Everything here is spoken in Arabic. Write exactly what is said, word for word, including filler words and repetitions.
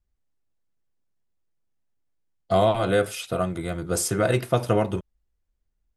اه ليا في الشطرنج جامد، بس بقالي فترة برضو